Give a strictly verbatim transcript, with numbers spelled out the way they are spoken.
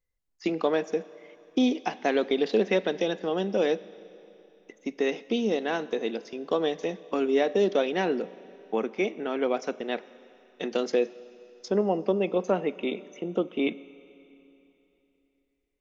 cinco meses. Y hasta lo que yo les había planteado en ese momento es, si te despiden antes de los cinco meses, olvídate de tu aguinaldo, porque no lo vas a tener. Entonces, son un montón de cosas de que siento que